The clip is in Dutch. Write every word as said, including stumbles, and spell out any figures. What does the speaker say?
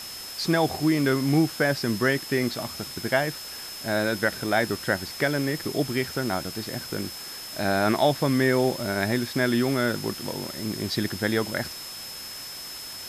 snel groeiende move fast and break things-achtig bedrijf. Uh, het werd geleid door Travis Kalanick, de oprichter. Nou, dat is echt een, uh, een alpha male, uh, hele snelle jongen. Wordt in, in Silicon Valley ook wel echt